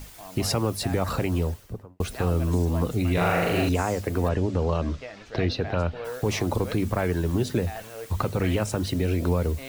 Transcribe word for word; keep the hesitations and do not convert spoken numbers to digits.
и сам от себя охренел. Потому что, ну, я, я это говорю, да ладно. То есть это очень крутые и правильные мысли, которые я сам себе же и говорю.